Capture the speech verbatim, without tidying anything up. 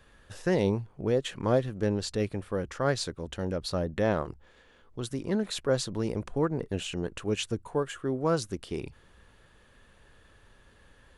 The thing, which might have been mistaken for a tricycle turned upside down, was the inexpressibly important instrument to which the corkscrew was the key.